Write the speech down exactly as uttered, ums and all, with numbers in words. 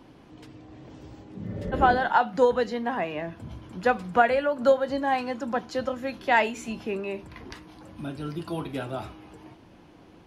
Father अब दो बजे नहाए हैं। जब बड़े लोग दो बजे नहाएंगे तो बच्चे तो फिर क्या ही सीखेंगे। मैं जल्दी कोर्ट गया था।